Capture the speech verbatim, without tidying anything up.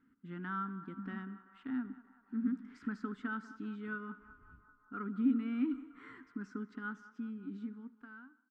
ženám, dětem, všem. Mm-hmm. Jsme součástí, že jo, rodiny, jsme součástí života.